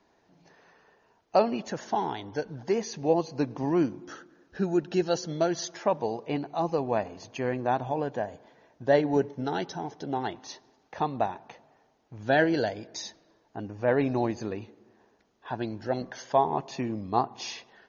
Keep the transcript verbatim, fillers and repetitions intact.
only to find that this was the group who would give us most trouble in other ways during that holiday. They would, night after night, come back very late and very noisily, having drunk far too much,